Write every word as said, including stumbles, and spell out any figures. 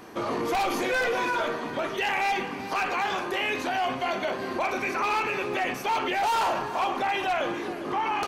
Zo simpel is het! Want jij gaat de hele teringzee oppakken! Want het is aan in de tent, snap je? Oké dan! Kom!